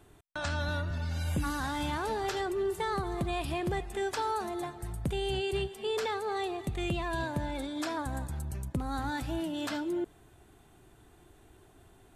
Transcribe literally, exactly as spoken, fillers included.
आया रमज़ान रहमत वाला, तेरी इनायत या अल्लाह, माहे रम